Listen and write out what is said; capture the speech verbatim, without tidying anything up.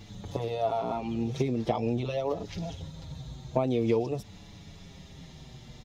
Thì uh, khi mình trồng dưa leo đó, qua nhiều vụ nó